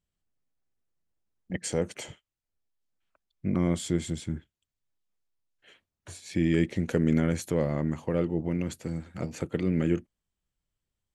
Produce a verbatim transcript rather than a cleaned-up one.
Exacto. No, sí, sí, sí. Sí, hay que encaminar esto a mejor algo bueno, esta, a sacarle el mayor